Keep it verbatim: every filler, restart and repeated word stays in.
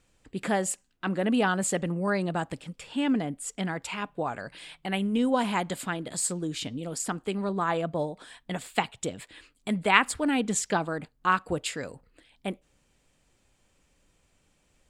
because I'm going to be honest, I've been worrying about the contaminants in our tap water, and I knew I had to find a solution, you know, something reliable and effective. And that's when I discovered AquaTrue. And